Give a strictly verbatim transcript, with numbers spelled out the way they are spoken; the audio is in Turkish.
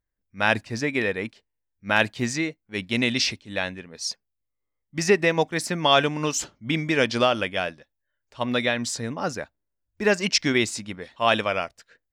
merkeze gelerek merkezi ve geneli şekillendirmesi. Bize demokrasi malumunuz bin bir acılarla geldi. Tam da gelmiş sayılmaz ya. Biraz iç güveysi gibi hali var artık.